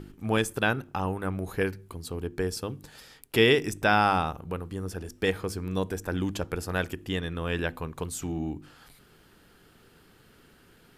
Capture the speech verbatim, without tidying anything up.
muestran a una mujer con sobrepeso que está, bueno, viéndose al espejo, se nota esta lucha personal que tiene, ¿no? Ella con, con su...